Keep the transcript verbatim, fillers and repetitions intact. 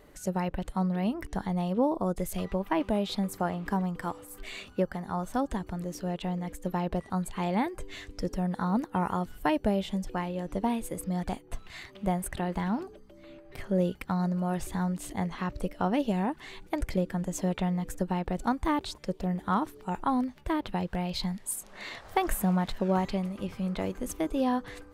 the Vibrate on ring to enable or disable vibrations for incoming calls. You can also tap on the switcher next to Vibrate on silent to turn on or off vibrations while your device is muted. Then scroll down, click on more sounds and haptic over here, and click on the switcher next to Vibrate on touch to turn off or on touch vibrations. Thanks so much for watching. If you enjoyed this video,